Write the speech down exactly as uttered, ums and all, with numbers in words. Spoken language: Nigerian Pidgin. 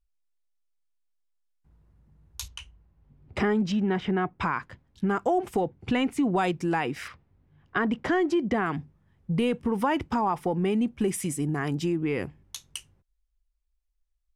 Kainji National Park na home for plenty wildlife, and the Kainji Dam dey provide power for many places in Nigeria.